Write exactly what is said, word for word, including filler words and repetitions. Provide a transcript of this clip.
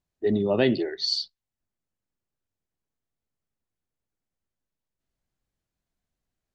The New Avengers.